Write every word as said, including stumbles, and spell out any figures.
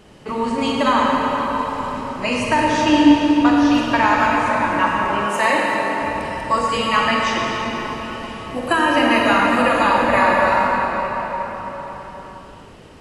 Různý tvar. Nejstarší patří práva na ulice, později na meči. Ukážeme vám budová práva.